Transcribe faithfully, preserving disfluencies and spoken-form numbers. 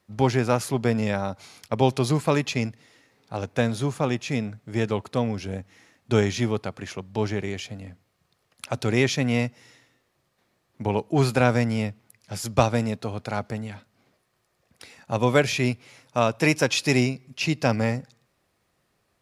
Božie zasľúbenie a, a bol to zúfalý čin, ale ten zúfalý čin viedol k tomu, že do jej života prišlo Božie riešenie. A to riešenie bolo uzdravenie a zbavenie toho trápenia. A vo verši tridsaťštyri čítame